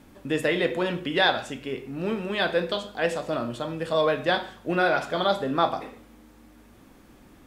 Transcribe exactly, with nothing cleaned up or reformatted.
desde ahí le pueden pillar, así que muy muy atentos a esa zona. Nos han dejado ver ya una de las cámaras del mapa.